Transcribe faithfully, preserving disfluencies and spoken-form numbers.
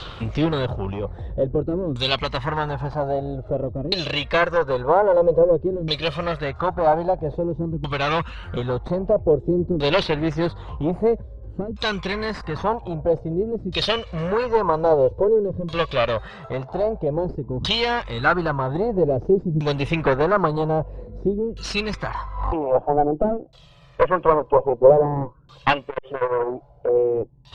veintiuno de julio. El portavoz de la plataforma en defensa del ferrocarril, Ricardo del Val, ha lamentado aquí en los micrófonos de COPE Ávila que solo se han recuperado el ochenta por ciento de los servicios y dice faltan trenes que son imprescindibles y que son muy demandados. Pone un ejemplo claro: el tren que más se cogía, el Ávila-Madrid, de las seis y cincuenta y cinco de la mañana, sigue sin estar. Sí, es fundamental. Es un tren que circulaba antes eh, eh,